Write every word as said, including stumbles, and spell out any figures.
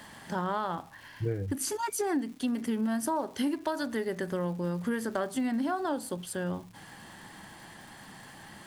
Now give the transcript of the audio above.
다 네. 그 친해지는 느낌이 들면서 되게 빠져들게 되더라고요. 그래서 나중에는 헤어나올 수 없어요.